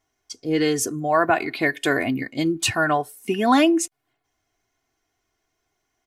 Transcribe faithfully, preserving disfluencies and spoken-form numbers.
It is more about your character and your internal feelings.